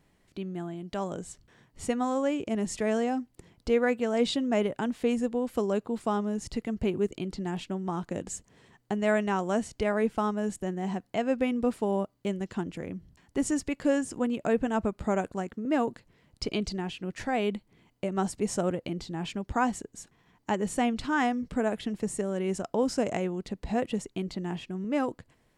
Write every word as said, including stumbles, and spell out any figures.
fifty million dollars. Similarly, in Australia, deregulation made it unfeasible for local farmers to compete with international markets, and there are now less dairy farmers than there have ever been before in the country. This is because when you open up a product like milk to international trade, it must be sold at international prices. At the same time, production facilities are also able to purchase international milk